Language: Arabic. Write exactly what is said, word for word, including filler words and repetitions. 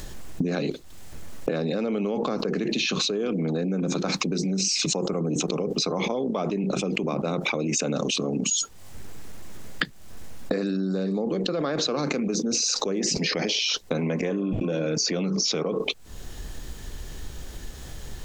دي حقيقة. يعني انا من واقع تجربتي الشخصيه، من ان انا فتحت بزنس في فتره من الفترات بصراحه، وبعدين قفلته بعدها بحوالي سنه او سنه ونص. الموضوع ابتدى معايا بصراحه كان بزنس كويس مش وحش، كان مجال صيانه السيارات.